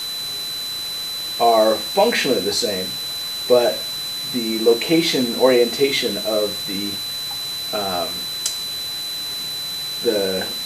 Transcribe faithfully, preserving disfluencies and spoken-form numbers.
are functionally the same, but the location orientation of the um, the